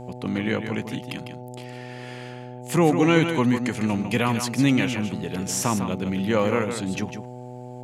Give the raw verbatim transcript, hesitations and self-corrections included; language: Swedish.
och miljöpolitiken. Frågorna utgår mycket från de granskningar som vi i den samlade miljörörelsen gjort